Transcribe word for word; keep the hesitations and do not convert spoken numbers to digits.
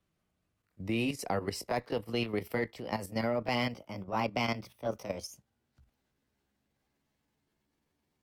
These are respectively referred to as narrowband and wideband filters.